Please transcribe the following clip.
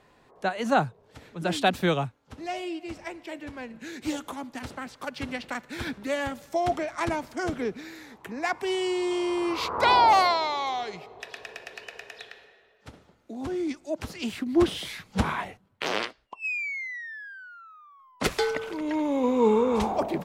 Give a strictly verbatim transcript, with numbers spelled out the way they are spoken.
Da ist er, unser Stadtführer. Ladies and Gentlemen, hier kommt das Maskottchen der Stadt, der Vogel aller Vögel, Klappi Storch! Ui, ups, ich muss mal. Oh, und im